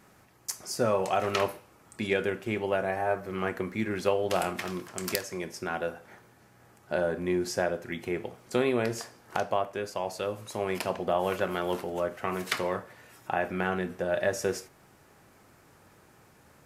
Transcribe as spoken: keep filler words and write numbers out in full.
So I don't know if the other cable that I have in my computer is old. I'm, I'm, I'm guessing it's not a, a new SATA three cable. So anyways, I bought this also. It's only a couple dollars at my local electronics store. I've mounted the S S